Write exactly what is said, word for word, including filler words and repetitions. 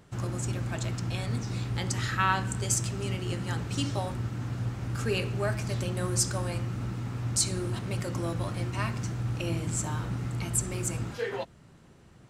Global Theatre Project in, and to have this community of young people create work that they know is going to make a global impact is um, it's amazing.